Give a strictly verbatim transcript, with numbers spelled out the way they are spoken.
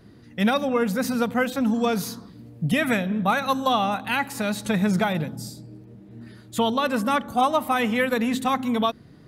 In other words, this is a person who was given by Allah access to His guidance. So Allah does not qualify here that He's talking about